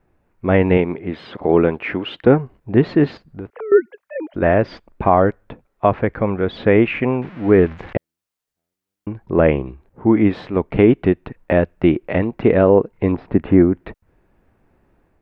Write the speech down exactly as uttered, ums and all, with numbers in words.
My name is Roland Schuster. This is the third last part of a conversation with Lane, who is located at the N T L Institute